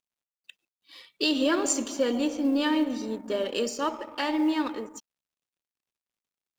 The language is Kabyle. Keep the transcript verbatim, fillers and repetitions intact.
Ihi seg tallit-nni ideg yedder Isab armi d tis